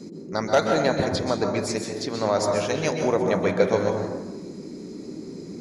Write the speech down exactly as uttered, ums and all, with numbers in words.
Нам также необходимо добиться эффективного снижения уровня боеготовности.